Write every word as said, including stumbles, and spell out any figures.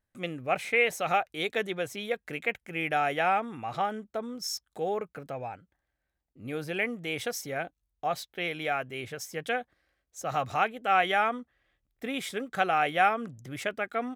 अस्मिन् वर्षे सः एकदिवसीयक्रिकेट्क्रीडायां महान्तं स्कोर् कृतवान्, न्यूजीलेण्ड्देशस्य आस्ट्रेलियादेशस्य च सहभागितायां त्रिशृङ्खलायां द्विशतकम्